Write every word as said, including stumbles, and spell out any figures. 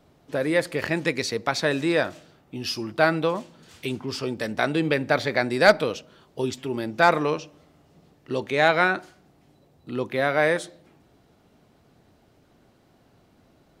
Es que gente que se pasa el día insultando e incluso intentando inventarse candidatos o instrumentarlos, lo que haga, lo que haga es